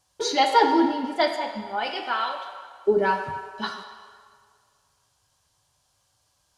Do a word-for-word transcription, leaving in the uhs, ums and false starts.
Schlösser wurden in dieser Zeit neu gebaut oder barock.